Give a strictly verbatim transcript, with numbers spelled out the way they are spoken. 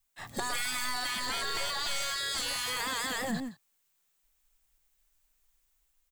La la la la la.